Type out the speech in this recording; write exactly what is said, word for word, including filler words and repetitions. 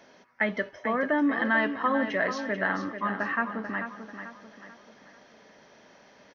I deplore them and I apologize for them on behalf of my